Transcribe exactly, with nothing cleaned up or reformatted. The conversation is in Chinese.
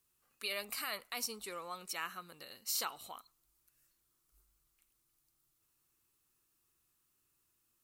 别人看爱新觉罗旺家他们的笑话。